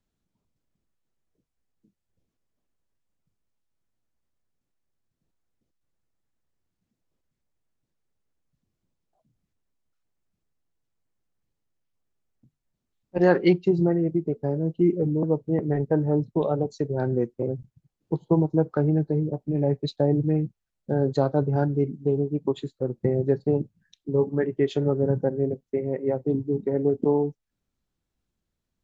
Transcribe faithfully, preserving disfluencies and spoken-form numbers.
पर यार एक चीज मैंने ये भी देखा है ना कि लोग अपने मेंटल हेल्थ को अलग से ध्यान देते हैं। उसको मतलब कहीं ना कहीं अपने लाइफ स्टाइल में अ, ज्यादा ध्यान दे, देने की कोशिश करते हैं। जैसे लोग मेडिटेशन वगैरह करने लगते हैं, या फिर जो कह लो तो